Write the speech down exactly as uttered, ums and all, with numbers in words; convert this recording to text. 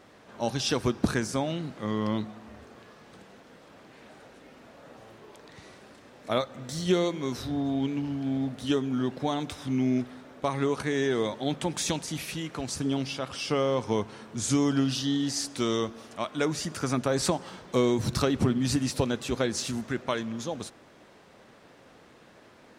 enrichir votre présent. Euh... Alors, Guillaume, vous nous, Guillaume Lecointre, vous nous parlerez euh, en tant que scientifique, enseignant-chercheur, euh, zoologiste. Euh, alors, là aussi, très intéressant. Euh, vous travaillez pour le musée d'histoire naturelle. S'il vous plaît, parlez-nous-en. Parce...